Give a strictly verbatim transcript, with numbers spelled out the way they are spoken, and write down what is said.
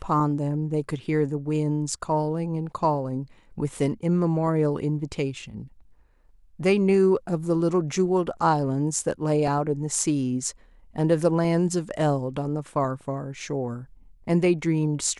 upon them, they could hear the winds calling and calling with an immemorial invitation. They knew of the little jeweled islands that lay out in the seas, and of the lands of eld on the far, far shore, and they dreamed